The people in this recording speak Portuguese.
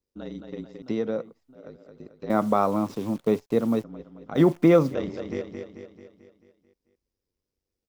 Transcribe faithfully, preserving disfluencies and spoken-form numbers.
que a esteira tem a balança junto com a esteira, mas aí o peso da esteira